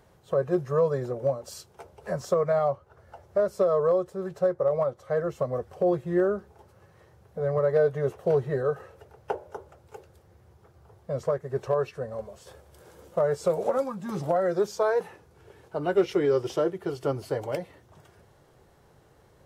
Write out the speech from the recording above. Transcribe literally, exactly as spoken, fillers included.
So I did drill these at once. And so now that's uh, relatively tight, but I want it tighter, so I'm going to pull here. And then what I got to do is pull here. And it's like a guitar string almost. Alright, so what I'm going to do is wire this side. I'm not going to show you the other side because it's done the same way.